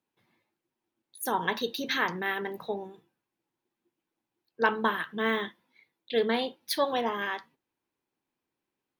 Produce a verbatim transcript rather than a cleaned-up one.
สอง อาทิตย์ที่ผ่านมามันคงลำบากมาก หรือไม่ช่วงเวลา